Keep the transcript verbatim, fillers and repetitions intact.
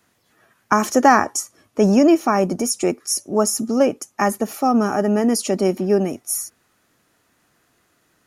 After that, the unified districts were split as the former administrative units.